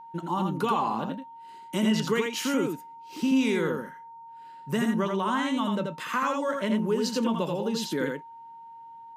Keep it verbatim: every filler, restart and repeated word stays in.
on God and His great truth here, then relying on the power and wisdom of the Holy Spirit,